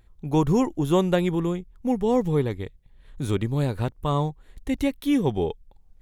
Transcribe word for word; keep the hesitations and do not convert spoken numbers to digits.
গধুৰ ওজন দাঙিবলৈ মোৰ বৰ ভয় লাগে। যদি মই আঘাত পাওঁ তেতিয়া কি হ'ব?